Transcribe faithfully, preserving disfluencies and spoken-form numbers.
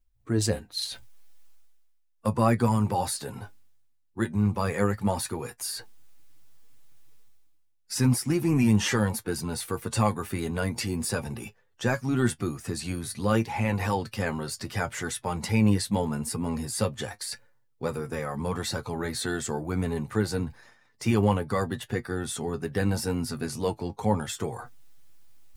presents A Bygone Boston, written by Eric Moskowitz. Since leaving the insurance business for photography in nineteen seventy, Jack Lueders Booth has used light handheld cameras to capture spontaneous moments among his subjects, whether they are motorcycle racers or women in prison, Tijuana garbage pickers, or the denizens of his local corner store.